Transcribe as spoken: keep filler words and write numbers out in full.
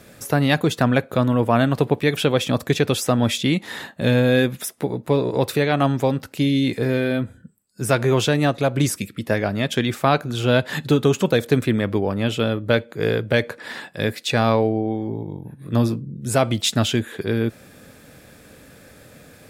zostanie jakoś tam lekko anulowane, no to po pierwsze właśnie odkrycie tożsamości yy, otwiera nam wątki yy, zagrożenia dla bliskich Petera, nie? Czyli fakt, że to, to już tutaj w tym filmie było, nie? Że Beck, Beck chciał no, zabić naszych yy,